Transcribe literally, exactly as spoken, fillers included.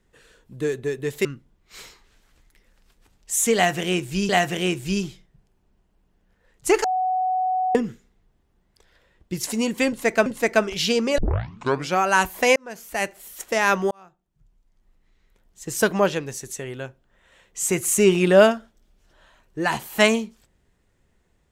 de, de, de film. C'est la vraie vie, la vraie vie. Tu sais, quand puis tu finis le film, tu fais comme, tu fais comme, j'ai aimé, genre la fin me satisfait à moi. C'est ça que moi j'aime de cette série-là. Cette série-là, la fin